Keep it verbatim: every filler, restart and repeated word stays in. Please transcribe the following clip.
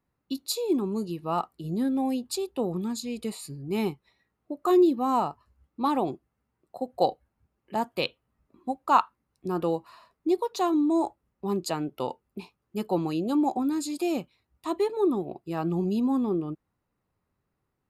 いちいの麦は犬のいちと同じですね。他にはマロン、ココ、ラテ、モカなど、猫ちゃんもワンちゃんと、ね、猫も犬も同じで、食べ物や飲み物の